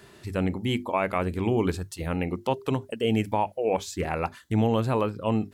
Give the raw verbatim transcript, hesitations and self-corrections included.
siitä on niin kuin viikko aikaa jotenkin luulisi, että siihen on niin kuin tottunut, että ei niitä vaan ole siellä. Niin mulla on sellaiset, on